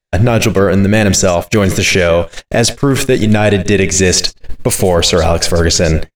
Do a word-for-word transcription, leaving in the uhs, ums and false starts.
Nigel Burton, the man himself, joins the show as proof that United did exist before Sir Alex Ferguson.